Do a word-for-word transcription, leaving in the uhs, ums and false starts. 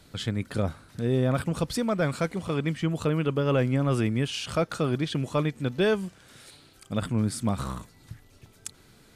מה שנקרא. אנחנו מחפשים עדיין ח"כים חרדים שיהיו מוכנים לדבר על העניין הזה. אם יש ח"כ חרדי שמוכן להתנדב, אנחנו נשמח.